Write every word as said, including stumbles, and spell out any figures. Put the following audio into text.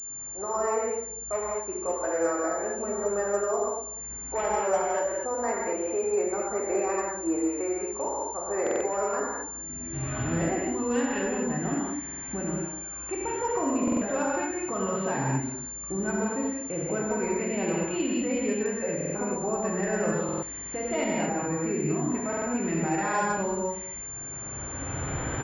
no es tóxico para el organismo. Y número dos, cuando la persona envejece no se ve antiestético, no se deforma. Esa es muy buena pregunta, ¿no? Bueno, ¿qué pasa con mis tatuajes con los años? Una cosa es el cuerpo que yo tenía a los quince y otra es el cuerpo que puedo tener a los setenta, por decir, ¿no? ¿Qué pasa si me embarazo?